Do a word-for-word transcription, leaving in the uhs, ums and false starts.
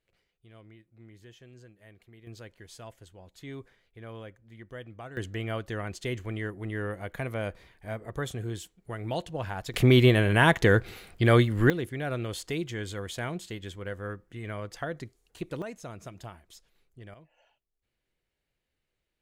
you know, mu musicians and, and comedians like yourself as well too. You know, like your bread and butter is being out there on stage when you're when you're a, kind of a a person who's wearing multiple hats, a comedian and an actor. You know, you really, if you're not on those stages or sound stages, whatever, you know, it's hard to keep the lights on sometimes. You know.